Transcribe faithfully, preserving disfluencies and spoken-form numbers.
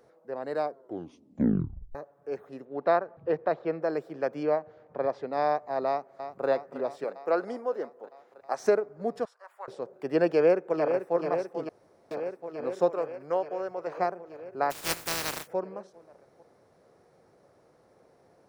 de manera constante ejecutar esta agenda legislativa relacionada a la reactivación. Pero al mismo tiempo, hacer muchos esfuerzos que tienen que ver con las reformas. Nosotros no podemos dejar la agenda de reformas